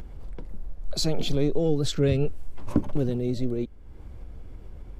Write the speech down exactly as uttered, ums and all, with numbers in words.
essentially all the string within easy reach.